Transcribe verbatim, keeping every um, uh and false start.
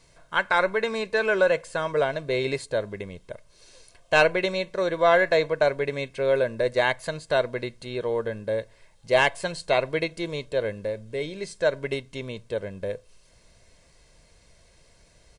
ആ ടർബിഡിമീറ്ററിലുള്ള ഒരു എക്സാമ്പിളാണ് ബെയിലിസ് ടർബിഡിമീറ്റർ. ടർബിഡിമീറ്റർ ഒരുപാട് ടൈപ്പ് ടർബിഡിമീറ്ററുകൾ ഉണ്ട്. ജാക്സൺസ് ടർബിഡിറ്റി റോഡ് ഉണ്ട്, ജാക്സൺസ് ടർബിഡിറ്റി മീറ്റർ ഉണ്ട്, ബെയിലിസ് ടർബിഡിറ്റി മീറ്റർ ഉണ്ട്.